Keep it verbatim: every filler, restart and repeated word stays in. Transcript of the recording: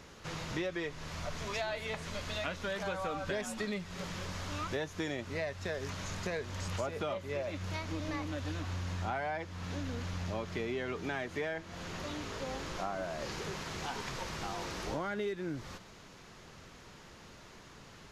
Baby. I show you go sometime. Destiny. Yeah. Destiny. Yeah, tell, tell. What's say, up? Yeah. Alright? Mm-hmm. Okay, here look nice here. Thank you. Alright. One eating.